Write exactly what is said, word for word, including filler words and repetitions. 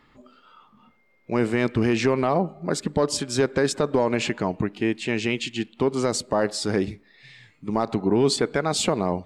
um evento regional, mas que pode-se dizer até estadual, né, Chicão? Porque tinha gente de todas as partes aí do Mato Grosso e até nacional.